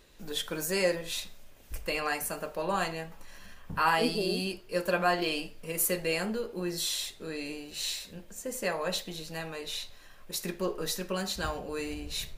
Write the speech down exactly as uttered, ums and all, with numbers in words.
dos cruzeiros que tem lá em Santa Polônia. Aí uhum. eu trabalhei recebendo os, os... Não sei se é hóspedes, né? Mas os, tripu, os tripulantes não, os